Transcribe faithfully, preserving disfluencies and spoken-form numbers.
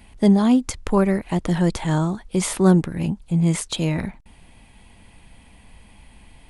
The night porter at the hotel is slumbering in his chair.